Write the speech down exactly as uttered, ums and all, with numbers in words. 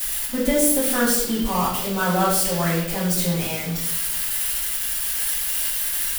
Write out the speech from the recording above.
With this, the first epoch in my love story comes to an end.